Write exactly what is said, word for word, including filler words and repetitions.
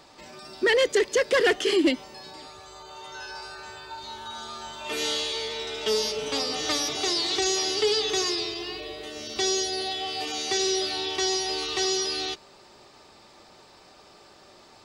मैंने चक-चक कर रखे हैं।